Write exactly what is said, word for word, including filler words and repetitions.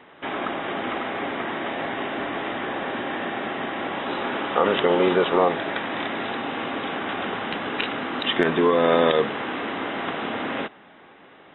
I'm just going to leave this run. Just going to do a